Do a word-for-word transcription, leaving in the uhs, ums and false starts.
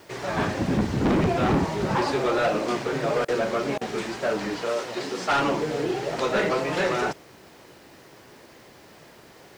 त्यसो बेलाहरूमा पनि अब यसलाई कति विस्तार हुनेछ त्यस्तो सानो पदार्थ पनि